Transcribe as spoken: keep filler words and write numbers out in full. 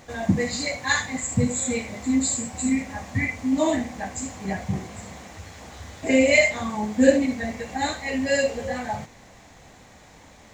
P G A S P C est une structure à but non lucratif et apolitique. Créée en deux mille vingt et un, elle œuvre dans la